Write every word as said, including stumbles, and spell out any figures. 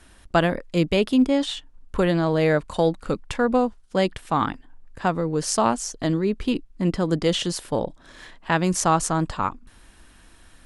Butter a baking dish, put in a layer of cold cooked turbot, flaked fine. Cover with sauce and repeat until the dish is full, having sauce on top.